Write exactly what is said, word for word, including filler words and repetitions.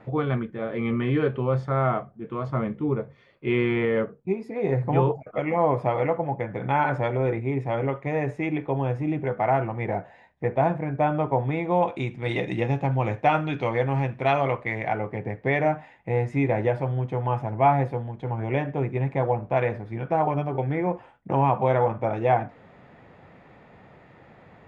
poco en la mitad, en el medio de toda esa, de toda esa aventura. Eh, Sí, sí, es como yo, saberlo, saberlo como que entrenar, saberlo dirigir, saberlo qué decirle, cómo decirle y prepararlo. Mira, te estás enfrentando conmigo y me- ya, ya te estás molestando y todavía no has entrado a lo que, a lo que te espera. Es decir, allá son mucho más salvajes, son mucho más violentos y tienes que aguantar eso. Si no estás aguantando conmigo, no vas a poder aguantar allá.